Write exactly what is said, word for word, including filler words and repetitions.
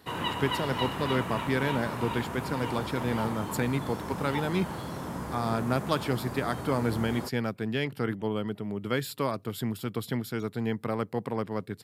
Špeciálne podkladové papiere na, do tej špeciálnej tlačiarne na, na ceny pod potravinami a natlačil si tie aktuálne zmeny cien na ten deň, ktorých bolo, dajme tomu, dvesto a to, si museli, to ste museli za ten deň prele, poprelepovať tie